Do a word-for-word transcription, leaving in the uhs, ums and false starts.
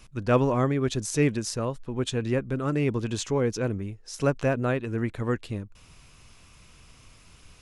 The double army which had saved itself, but which had yet been unable to destroy its enemy, slept that night in the recovered camp.